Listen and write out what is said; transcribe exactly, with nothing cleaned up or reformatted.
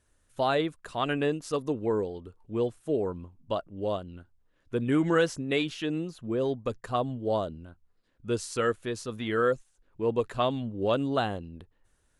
Five continents of the world will form but one. The numerous nations will become one. The surface of the earth will become one land.